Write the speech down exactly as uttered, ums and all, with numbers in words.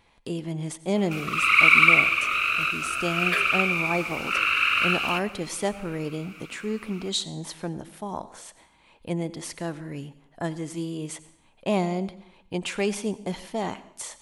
Even his enemies admit that he stands unrivaled in the art of separating the true conditions from the false, in the discovery of disease, and in tracing effects